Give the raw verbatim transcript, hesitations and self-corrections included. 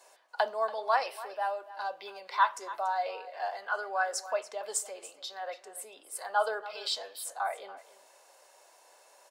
a normal life without uh, being impacted by uh, an otherwise quite devastating genetic disease. And other patients are in